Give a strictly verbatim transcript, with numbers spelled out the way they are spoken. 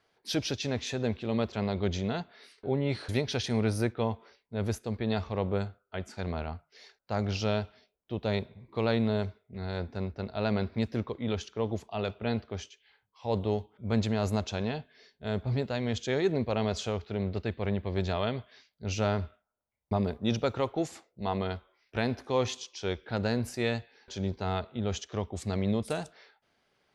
trzy przecinek siedem kilometra na godzinę, u nich zwiększa się ryzyko wystąpienia choroby Alzheimera. Także tutaj kolejny ten, ten element, nie tylko ilość kroków, ale prędkość chodu będzie miała znaczenie. Pamiętajmy jeszcze o jednym parametrze, o którym do tej pory nie powiedziałem, że mamy liczbę kroków, mamy prędkość czy kadencję, czyli ta ilość kroków na minutę,